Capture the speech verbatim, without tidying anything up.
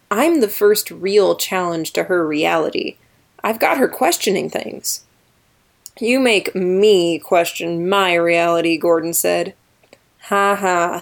I'm the first real challenge to her reality. I've got her questioning things. You make me question my reality, Gordon said. Ha ha.